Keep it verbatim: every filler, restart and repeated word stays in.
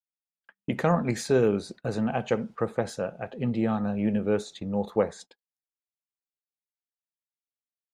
He currently serves as an adjunct professor at Indiana University Northwest.